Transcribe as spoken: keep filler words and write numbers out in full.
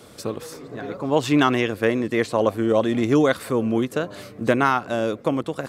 Ja, ik kon wel zien aan Heerenveen, in het eerste half uur hadden jullie heel erg veel moeite. Daarna uh, kwam er toch echt